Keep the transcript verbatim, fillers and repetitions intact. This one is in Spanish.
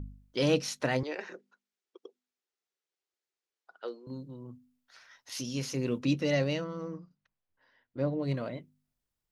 Qué extraño. Uh, sí, ese grupito era medio, medio como que no, ¿eh?